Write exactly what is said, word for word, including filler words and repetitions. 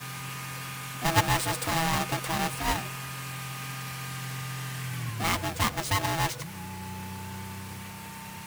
Revelation twenty-eight and twenty-three. Matthew chapter seven verse